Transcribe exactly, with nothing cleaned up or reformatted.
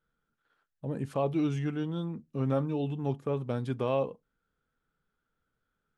Ama ifade özgürlüğünün önemli olduğu noktalar bence daha